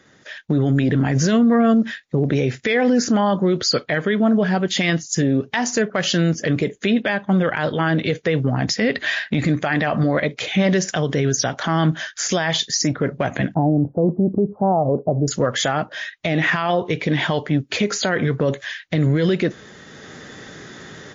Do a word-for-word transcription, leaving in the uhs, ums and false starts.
We will meet in my Zoom room. It will be a fairly small group, so everyone will have a chance to ask their questions and get feedback on their outline if they want it. You can find out more at CandiceLDavis.com slash secret weapon. I am so deeply proud of this workshop and how it can help you kickstart your book and really get